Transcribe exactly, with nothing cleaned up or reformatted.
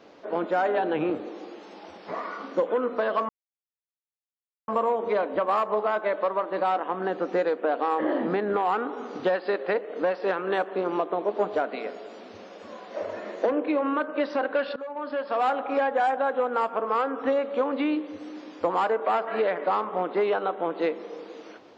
पहुंचाए या नहीं, तो उन पैगंबरों का जवाब होगा कि परवरदिगार हमने तो तेरे पैगाम मिन नौअन जैसे थे वैसे हमने अपनी उम्मतों को पहुंचा दिया। उनकी उम्मत के सरकश लोगों से सवाल किया जाएगा जो नाफरमान थे, क्यों जी तुम्हारे पास ये अहकाम पहुंचे या न पहुंचे?